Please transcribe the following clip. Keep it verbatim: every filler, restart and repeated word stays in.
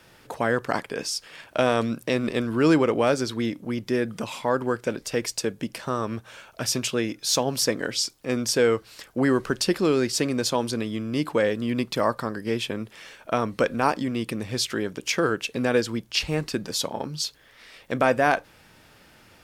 choir practice. Um, and, and really what it was is we, we did the hard work that it takes to become essentially psalm singers. And so we were particularly singing the Psalms in a unique way and unique to our congregation, um, but not unique in the history of the church. And that is we chanted the Psalms. And by that,